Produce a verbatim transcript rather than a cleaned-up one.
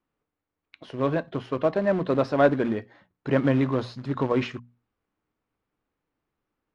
su, to, su Tottenhamu, tada savaitgalį Premier lygos dvikova išvyko